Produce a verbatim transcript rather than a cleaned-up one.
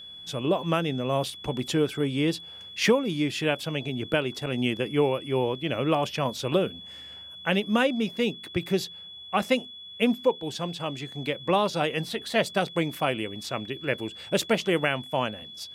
It's a lot of money in the last probably two or three years. Surely you should have something in your belly telling you that you're, you're you know, last chance saloon. And it made me think, because I think in football sometimes you can get blasé, and success does bring failure in some levels, especially around finance.